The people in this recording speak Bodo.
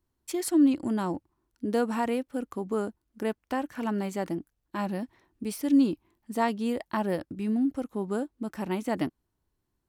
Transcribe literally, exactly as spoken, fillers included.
एसे समनि उनाव द'भाड़ेफोरखौबो ग्रेप्तार खालामनाय जादों आरो बिसोरनि जागिर आरो बिमुंफोरखौबो बोखारनाय जादों।